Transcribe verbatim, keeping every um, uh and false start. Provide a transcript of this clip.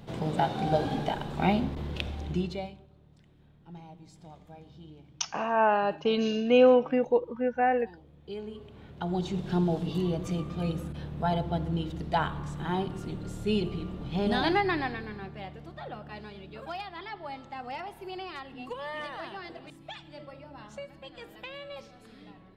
Pulls out the loading dock, right? D J, I'm gonna have you start right here. Ah, t'es néo-rural. Illy, I want you to come over here and take place right up underneath the docks, alright? So you can see the people. Hey, no, no, no, no, no, no, no, espérate, tú estás loca. No, yo, yo voy a dar la vuelta, voy a ver si viene alguien. Y después yo entro, y después yo bajo. She's speaking Spanish.